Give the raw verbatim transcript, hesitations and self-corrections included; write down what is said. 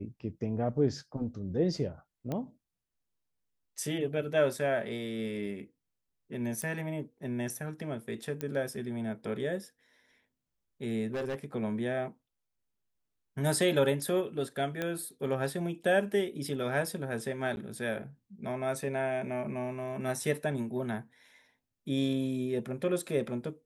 que tenga pues contundencia, ¿no? Sí, es verdad, o sea, eh, en esas elimini- en estas últimas fechas de las eliminatorias, eh, es verdad que Colombia, no sé, Lorenzo los cambios o los hace muy tarde y si los hace, los hace mal, o sea, no, no hace nada, no, no, no, no acierta ninguna. Y de pronto los que de pronto